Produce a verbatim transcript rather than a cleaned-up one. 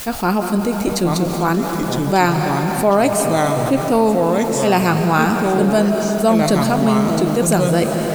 Các khóa học phân tích thị trường chứng khoán, vàng, forex, crypto hay là hàng hóa, vân vân do ông Trần Khắc Minh trực tiếp giảng dạy.